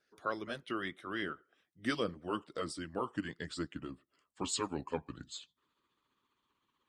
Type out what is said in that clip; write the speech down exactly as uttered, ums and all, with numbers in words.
parliamentary career, Gillen worked as a marketing executive for several companies.